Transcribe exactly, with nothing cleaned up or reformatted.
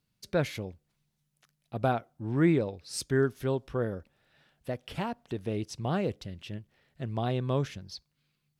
special about real Spirit-filled prayer that captivates my attention and my emotions.